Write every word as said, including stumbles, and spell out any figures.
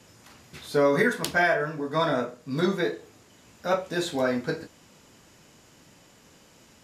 So here's my pattern. We're going to move it up this way and put the